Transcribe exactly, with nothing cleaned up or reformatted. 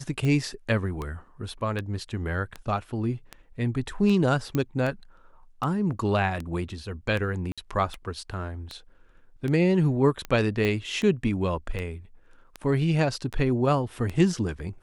"It's the case everywhere," responded Mister Merrick thoughtfully. "And between us, McNutt, I'm glad wages are better in these prosperous times. The man who works by the day should be well paid, for he has to pay well for his living."